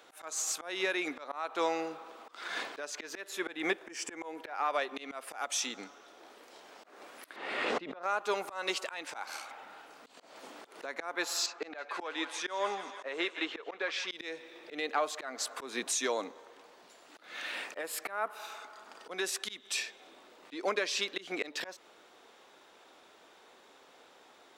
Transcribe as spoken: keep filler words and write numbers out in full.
fast zweijährigen Beratungen das Gesetz über die Mitbestimmung der Arbeitnehmer verabschieden. Die Beratung war nicht einfach. Da gab es in der Koalition erhebliche Unterschiede in den Ausgangspositionen. Es gab und es gibt die unterschiedlichen Interessen